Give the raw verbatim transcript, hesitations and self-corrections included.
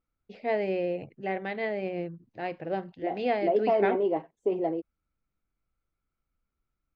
Hija de la hermana de, ay, perdón, la La, amiga de la tu hija de mi hija. amiga, sí, la amiga.